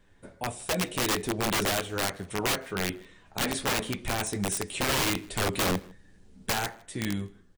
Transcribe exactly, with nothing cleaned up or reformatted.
authenticated to Windows Azure Active Directory. I just want to keep passing the security token back to